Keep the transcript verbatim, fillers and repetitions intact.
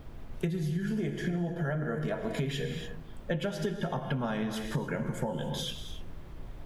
It is usually a tunable parameter of the application, adjusted to optimize program performance.